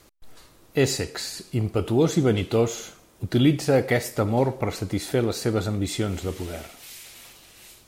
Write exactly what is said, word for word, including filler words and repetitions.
Essex, impetuós i vanitós, utilitza aquest amor per satisfer les seves ambicions de poder.